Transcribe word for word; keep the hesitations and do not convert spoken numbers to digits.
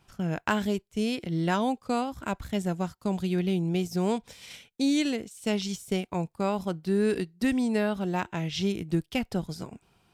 arrêté, là encore, après avoir cambriolé une maison. Il s'agissait encore de deux mineurs, là, âgés de quatorze ans.